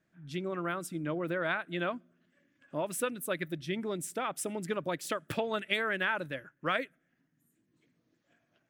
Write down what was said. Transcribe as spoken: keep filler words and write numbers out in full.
jingling around so you know where they're at, you know? All of a sudden, it's like if the jingling stops, someone's going to like start pulling Aaron out of there, right?